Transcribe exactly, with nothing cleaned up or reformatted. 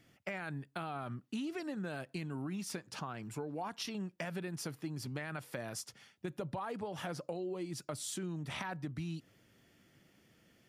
And um, even in the in recent times, we're watching evidence of things manifest that the Bible has always assumed had to be